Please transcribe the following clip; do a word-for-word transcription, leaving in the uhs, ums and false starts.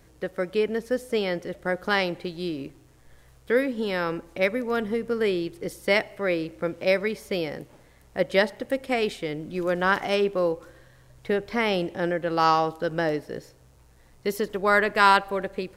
the forgiveness of sins is proclaimed to you. Through him, everyone who believes is set free from every sin, a justification you were not able to obtain under the laws of Moses. This is the word of God for the people